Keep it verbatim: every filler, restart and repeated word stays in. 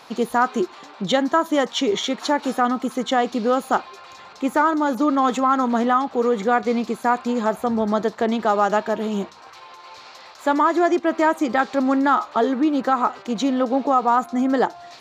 के साथ ही जनता से अच्छी शिक्षा, किसानों की सिंचाई की व्यवस्था, किसान मजदूर, नौजवान और महिलाओं को रोजगार देने के साथ ही हर संभव मदद करने का वादा कर रहे हैं। समाजवादी प्रत्याशी डॉक्टर मुन्ना अलवी ने कहा कि जिन लोगों को आवास नहीं मिला